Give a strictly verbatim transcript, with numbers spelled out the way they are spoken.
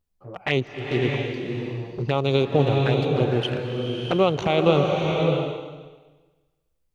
呃，爱情这些东西，你像那个共产党都不是，他乱开乱放。